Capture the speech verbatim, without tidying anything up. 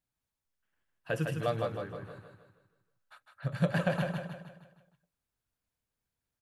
还是挺浪漫的。